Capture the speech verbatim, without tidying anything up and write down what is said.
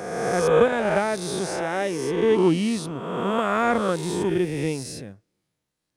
Desigualdades sociais, egoísmo, uma arma de sobrevivência.